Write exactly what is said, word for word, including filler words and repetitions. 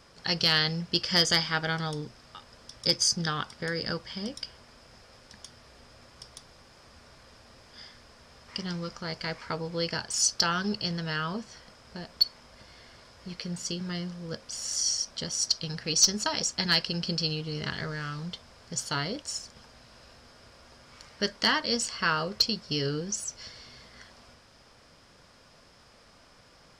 again, because I have it on a, it's not very opaque. Gonna look like I probably got stung in the mouth, but you can see my lips just increased in size, and I can continue doing that around the sides. But that is how to use